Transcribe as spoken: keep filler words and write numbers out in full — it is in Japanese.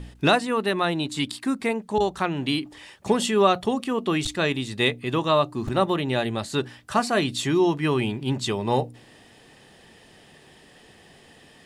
ラジオで毎日聞く健康管理。今週は東京都医師会理事で江戸川区船堀にあります葛西中央病院院長の